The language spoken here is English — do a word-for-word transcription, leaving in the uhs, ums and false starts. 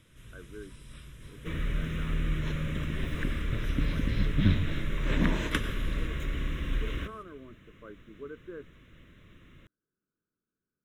I really What if Connor wants to fight you? What if this?